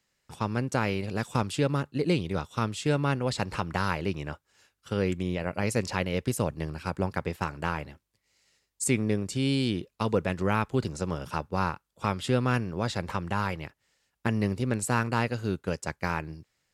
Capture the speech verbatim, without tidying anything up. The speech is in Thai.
ความมั่นใจและความเชื่อมั่นเรียกอย่างนี้ดีกว่าความเชื่อมั่นว่าฉันทำได้อะไรอย่างนี้เนาะเคยมีไรซ์แอนด์ชัยในเอพิโซดหนึ่งนะครับลองกลับไปฟังได้นะสิ่งหนึ่งที่อัลเบิร์ตแบนดูราพูดถึงเสมอครับว่าความเชื่อมั่นว่าฉันทำได้เนี่ยอันนึงที่มันสร้างได้ก็คือเกิดจากการ